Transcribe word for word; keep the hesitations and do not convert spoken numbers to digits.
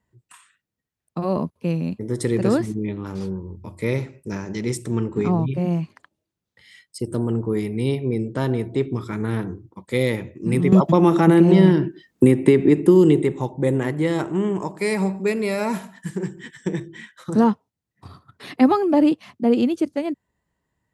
Oh, oke. Itu cerita Terus? seminggu yang lalu. Oke. Nah, jadi si temanku ini Oke. si temanku ini minta nitip makanan. Oke, nitip Mhm, apa makanannya? oke. Nitip itu, nitip Hokben aja. "Mmm, oke Hokben ya." Loh, emang dari dari ini ceritanya